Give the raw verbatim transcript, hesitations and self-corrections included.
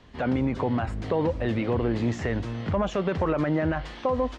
También y comas todo el vigor del ginseng. Toma shot B por la mañana todos